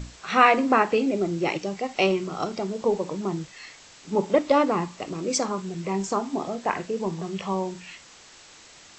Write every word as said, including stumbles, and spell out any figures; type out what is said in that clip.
hai đến ba tiếng để mình dạy cho các em ở trong cái khu vực của mình. Mục đích đó là, bạn biết sao không, mình đang sống ở tại cái vùng nông thôn,